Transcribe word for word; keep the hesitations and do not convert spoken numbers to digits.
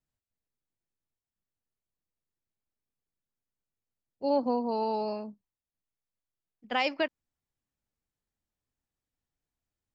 ओ हो हो। ड्राइव कर।